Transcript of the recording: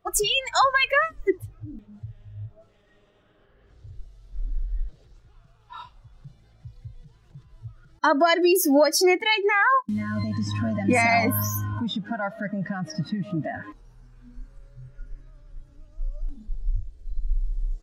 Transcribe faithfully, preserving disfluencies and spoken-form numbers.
fourteen? Oh my god! Are Barbies watching it right now? Now they destroy themselves. Yes. We should put our frickin' constitution back.